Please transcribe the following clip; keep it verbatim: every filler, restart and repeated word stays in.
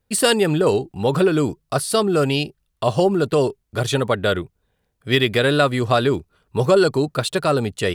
ఈశాన్యంలో, మొఘలులు అస్సాంలోని అహోమ్లతో ఘర్షణ పడ్డారు, వీరి గెరిల్లా వ్యూహాలు మొఘల్లకు కష్టకాలమిచ్చాయి.